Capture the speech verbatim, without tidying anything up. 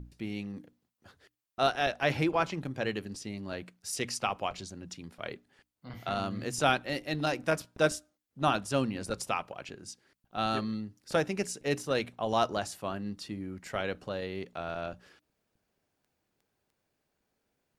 being. Uh, I, I hate watching competitive and seeing like six stopwatches in a team fight. Mm-hmm. Um, it's not, and, and like that's that's not Zhonya's. That's stopwatches. Um, yep. So I think it's it's like a lot less fun to try to play. Uh,